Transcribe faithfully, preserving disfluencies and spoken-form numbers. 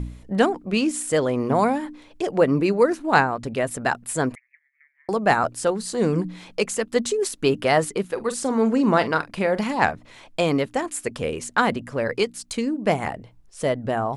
Don't be silly, Nora. It wouldn't be worthwhile to guess about something about so soon, except that you speak as if it were someone we might not care to have. And if that's the case, I declare it's too bad," said Belle.